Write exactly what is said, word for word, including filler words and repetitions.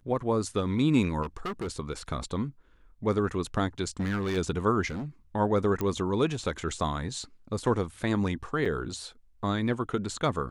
what was the meaning or purpose of this custom, whether it was practiced merely as a diversion, or whether it was a religious exercise, a sort of family prayers, I never could discover.